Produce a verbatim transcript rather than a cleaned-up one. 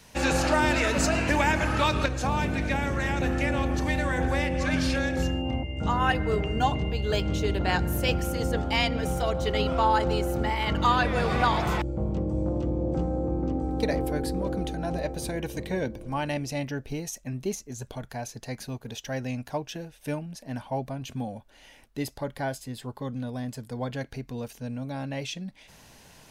Australians who haven't got the time to go around and get on Twitter and wear T-shirts. I will not be lectured about sexism and misogyny by this man. I will not. G'day folks and welcome to another episode of The Curb. My name is Andrew Pearce and this is the podcast that takes a look at Australian culture, films and a whole bunch more. This podcast is recorded in the lands of the Whadjuk people of the Noongar Nation.